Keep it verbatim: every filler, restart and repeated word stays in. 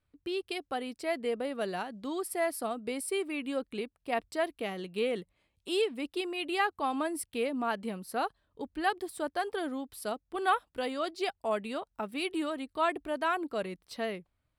पी के परिचय देबयवला दू सए सँ बेसी वीडियो क्लिप कैप्चर कयल गेल, ई विकिमीडिया कॉमन्स के माध्यमसँ उपलब्ध स्वतन्त्र रूपसँ पुनः प्रयोज्य ऑडियो आ वीडियो रिकॉर्ड प्रदान करैत छै।